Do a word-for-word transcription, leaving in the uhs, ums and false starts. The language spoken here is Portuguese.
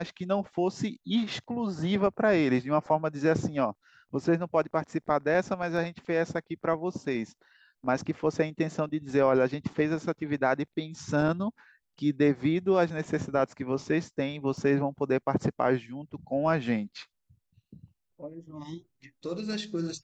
que não fosse exclusiva para eles, de uma forma de dizer assim, ó, vocês não podem participar dessa, mas a gente fez essa aqui para vocês. Mas que fosse a intenção de dizer, olha, a gente fez essa atividade pensando que devido às necessidades que vocês têm, vocês vão poder participar junto com a gente. Olha, João, de todas as coisas